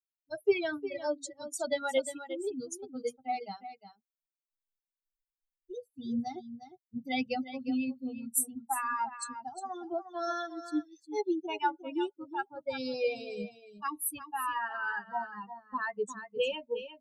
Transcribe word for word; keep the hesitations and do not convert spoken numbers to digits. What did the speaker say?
Meu filho, eu, eu, tipo, eu só demorei cinco minutos pra poder entregar. Enfim, né? Entreguei um currículo muito simpático. Olá, boa noite. Eu vim entregar o currículo para poder participar da vaga de emprego.